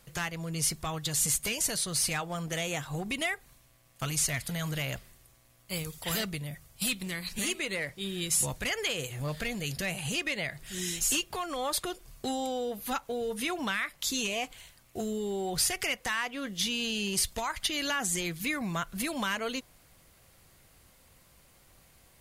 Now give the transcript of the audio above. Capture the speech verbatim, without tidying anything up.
secretária municipal de assistência social, Andréia Rubner. Falei certo, né, Andréia? É, o Rubner. Ribner. Né? Ribner? Isso. Vou aprender, vou aprender. Então é Ribner. Isso. E conosco o, o Vilmar, que é o secretário de Esporte e Lazer, Vilmar, Vilmar Oliveira.